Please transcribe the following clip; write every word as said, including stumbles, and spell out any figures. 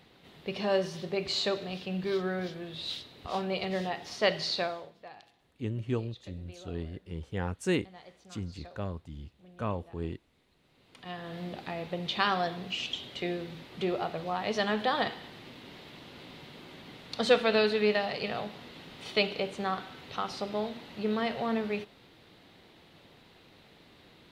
because the big soap-making gurus on the internet said so. 影響真多的兄弟進入到伫教會。And I've been challenged to do otherwise, and I've done it. So for those of you that, you know, think it's not possible, you might want to re-